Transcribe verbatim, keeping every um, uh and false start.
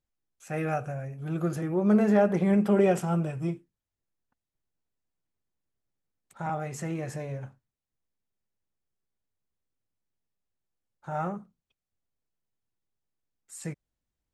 सही बात है भाई, बिल्कुल सही। वो मैंने शायद हिंट थोड़ी आसान दे दी। हाँ भाई, सही है सही है। हाँ।